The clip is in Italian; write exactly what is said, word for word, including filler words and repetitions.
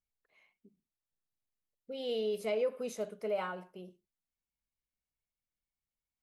Qui, cioè io qui ho tutte le Alpi.